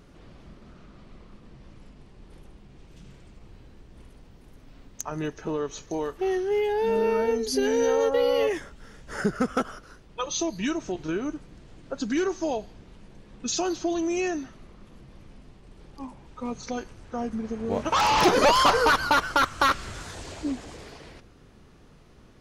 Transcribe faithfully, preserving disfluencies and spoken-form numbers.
I'm your pillar of support. In the arms of the... That was so beautiful, dude. That's beautiful. The sun's pulling me in. Oh, God's light guide me to the road.